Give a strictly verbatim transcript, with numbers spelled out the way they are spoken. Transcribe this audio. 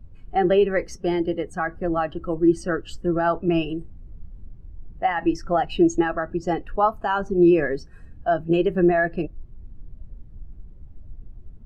and later expanded its archaeological research throughout Maine. The Abbey's collections now represent twelve thousand years of Native American